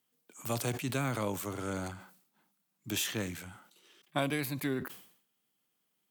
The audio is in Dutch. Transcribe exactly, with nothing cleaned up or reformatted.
Wat heb je daarover uh, beschreven? Nou, er is natuurlijk